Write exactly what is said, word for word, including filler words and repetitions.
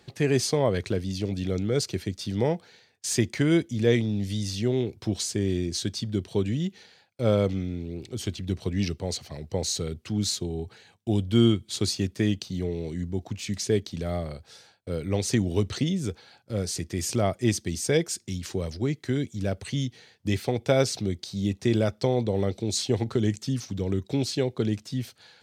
intéressant avec la vision d'Elon Musk, effectivement, c'est qu'il a une vision pour ces, ce type de produit. Euh, ce type de produit, je pense, enfin, on pense tous aux, aux deux sociétés qui ont eu beaucoup de succès qu'il a euh, lancées ou reprises, euh, c'est Tesla et SpaceX, et il faut avouer qu'il a pris des fantasmes qui étaient latents dans l'inconscient collectif ou dans le conscient collectif